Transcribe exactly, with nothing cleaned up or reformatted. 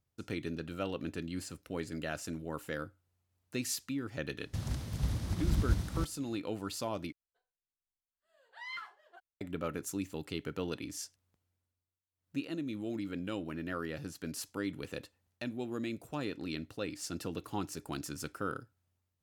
participate in the development and use of poison gas in warfare. They spearheaded it. Duesberg personally oversaw the about its lethal capabilities. The enemy won't even know when an area has been sprayed with it, and will remain quietly in place until the consequences occur.